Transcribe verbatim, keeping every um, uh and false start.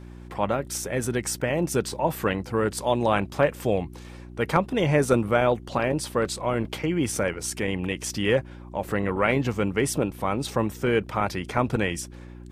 products as it expands its offering through its online platform. The company has unveiled plans for its own KiwiSaver scheme next year, offering a range of investment funds from third-party companies.